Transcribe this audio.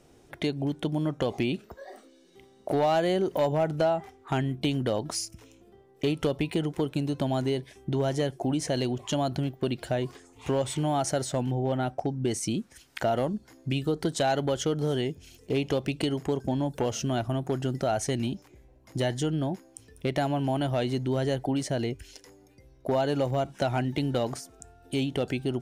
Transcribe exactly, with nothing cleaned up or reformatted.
একটি গুরুত্বপূর্ণ topic quarrel over the hunting dogs. এই টপিকের উপর কিন্তু তোমাদের দু হাজার কুড়ি সালে উচ্চ মাধ্যমিক পরীক্ষায় প্রশ্ন আসার সম্ভাবনা খুব বেশি, কারণ বিগত চার বছর ধরে এই টপিকের উপর কোনো প্রশ্ন এখনও পর্যন্ত আসেনি। যার জন্য এটা আমার মনে হয় যে দু হাজার কুড়ি সালে quarrel over the hunting dogs এই টপিকের